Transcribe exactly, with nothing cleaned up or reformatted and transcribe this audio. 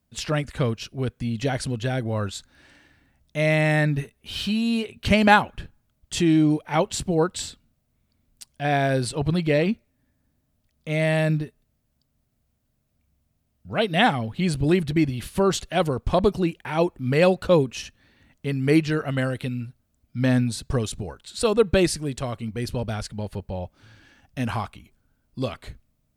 strength coach with the Jacksonville Jaguars. And he came out to Outsports as openly gay. And right now, he's believed to be the first ever publicly out male coach in major American men's pro sports. So they're basically talking baseball, basketball, football, and hockey. Look,